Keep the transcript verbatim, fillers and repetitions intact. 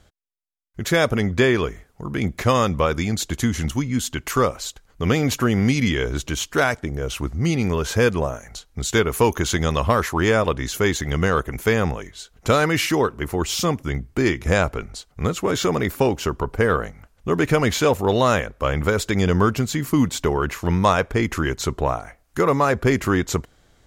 It's happening daily. We're being conned by the institutions we used to trust. The mainstream media is distracting us with meaningless headlines instead of focusing on the harsh realities facing American families. Time is short before something big happens, and that's why so many folks are preparing. They're becoming self-reliant by investing in emergency food storage from My Patriot Supply. Go to My Patriot Supply.